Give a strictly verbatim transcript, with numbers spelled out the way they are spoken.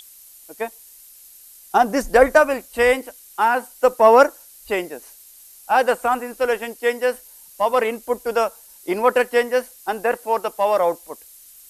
Okay, and this delta will change as the power changes. As the sun's insolation changes, power input to the inverter changes, and therefore the power output.